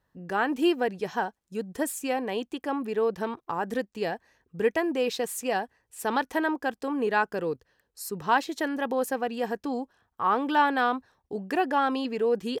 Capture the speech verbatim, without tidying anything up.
गान्धी वर्यः युद्धस्य नैतिकं विरोधम् आधृत्य ब्रिटन् देशस्य समर्थनं कर्तुं निराकरोत्, सुभाषचन्द्रबोसवर्यः तु आङ्ग्लानाम् उग्रगामिविरोधी